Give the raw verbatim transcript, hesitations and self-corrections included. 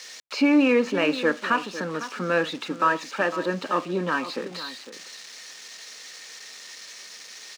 Two years later, Patterson was promoted to Vice President of United.